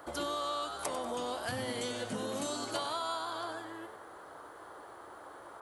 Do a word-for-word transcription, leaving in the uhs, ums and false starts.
como el vulgar.